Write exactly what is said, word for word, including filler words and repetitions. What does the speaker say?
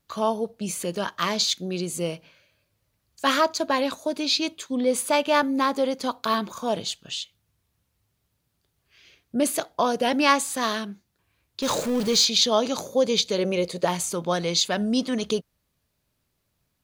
کاه و بی صدا اشک میریزه و حتی برای خودش یه توله سگم نداره تا غمخوارش باشه. مثل آدمی هستم که خورده شیشه های خودش داره میره تو دست و بالش و میدونه که